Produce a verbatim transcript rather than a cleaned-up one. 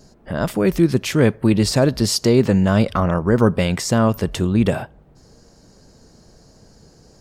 Halfway through the trip, we decided to stay the night on a riverbank south of Tulita.